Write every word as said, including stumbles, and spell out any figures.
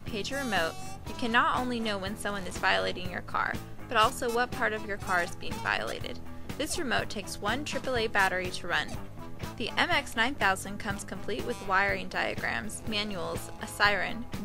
Page Remote, you can not only know when someone is violating your car, but also what part of your car is being violated. This remote takes one triple A battery to run. The M X nine thousand comes complete with wiring diagrams, manuals, a siren,